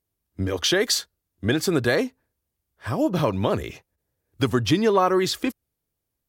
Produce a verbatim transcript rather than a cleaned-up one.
Milkshakes? Minutes in the day? How about money? The Virginia Lottery's fifty